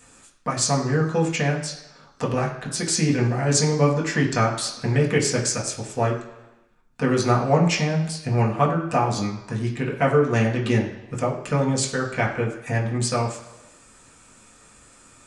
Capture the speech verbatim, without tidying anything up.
By some miracle of chance, the black could succeed in rising above the treetops and make a successful flight. There was not one chance in one hundred thousand that he could ever land again without killing his fair captive and himself.